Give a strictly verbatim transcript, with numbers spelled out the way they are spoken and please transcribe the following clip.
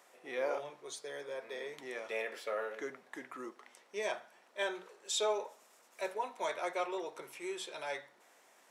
Yeah. Roland was there that day. Yeah. Danny Broussard. Good, good group. Yeah. And so at one point I got a little confused and I